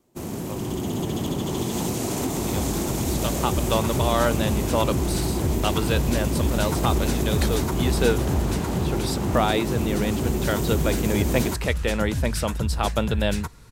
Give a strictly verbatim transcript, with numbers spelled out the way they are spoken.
Stuff happened on the bar, and then you thought it was that was it, and then something else happened. You know, so use of sort of surprise in the arrangement in terms of like, you know, you think it's kicked in or you think something's happened, and then